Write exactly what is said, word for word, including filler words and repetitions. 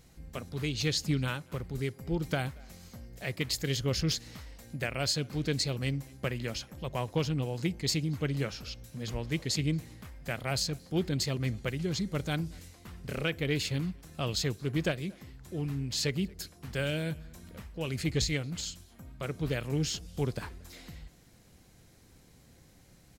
per poder gestionar, per poder portar aquests tres gossos de raça potencialment perillosa, la qual cosa no vol dir que siguin perillosos, només vol dir que siguin de raça potencialment perillosa i, per tant, requereixen al seu propietari un seguit de qualificacions per poder-los portar.